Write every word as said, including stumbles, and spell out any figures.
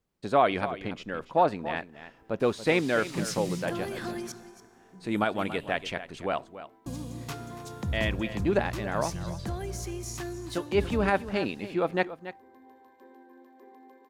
are, you have a pinched nerve causing that, but those same nerves control the digestive system. So you might want to get that checked as well. And we can do that in our office. So if you have pain, if you have neck